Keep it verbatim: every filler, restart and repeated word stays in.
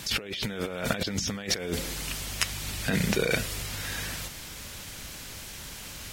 inspiration of uh, Ajahn Sumedho, and uh,